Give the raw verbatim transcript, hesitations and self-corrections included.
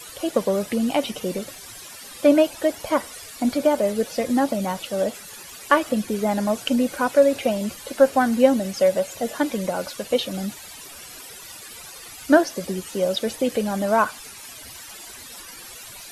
capable of being educated. They make good pets, and together with certain other naturalists, I think these animals can be properly trained to perform yeoman service as hunting dogs for fishermen. Most of these seals were sleeping on the rocks.